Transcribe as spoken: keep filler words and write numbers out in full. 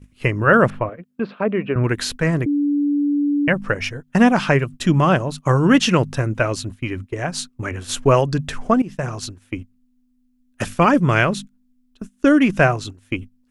became rarefied, this hydrogen would expand air pressure, and at a height of two miles, our original ten thousand feet of gas might have swelled to twenty thousand feet. At five miles, to thirty thousand feet.